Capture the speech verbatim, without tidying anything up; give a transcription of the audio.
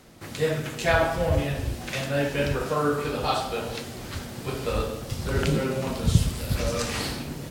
in California, and they've been referred to the hospital with the, they're, they're the ones that's uh,